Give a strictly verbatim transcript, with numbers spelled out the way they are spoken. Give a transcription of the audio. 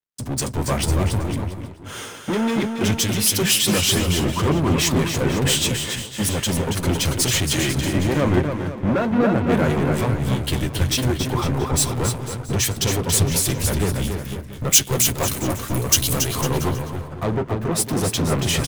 wzbudza poważne wątpliwości. Niemniej rzeczywistość naszej nieuchronnej śmiertelności i znaczenie odkrycia, co się dzieje, gdy umieramy, nagle nabierają wagi, kiedy tracimy ukochaną osobę, doświadczamy osobistej tragedii, na przykład przypadku nieoczekiwanej choroby, albo po prostu zaczynamy się